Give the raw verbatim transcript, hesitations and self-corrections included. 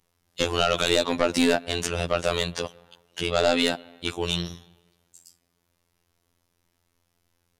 Es una localidad compartida entre los departamentos Rivadavia y Junín.